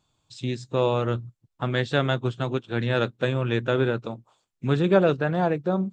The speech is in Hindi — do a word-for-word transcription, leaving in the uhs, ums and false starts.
इस चीज का। और हमेशा मैं कुछ ना कुछ घड़ियां रखता ही हूँ, लेता भी रहता हूँ। मुझे क्या लगता है ना यार, एकदम